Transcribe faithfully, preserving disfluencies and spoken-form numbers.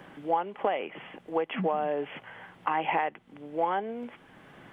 one place, which was I had one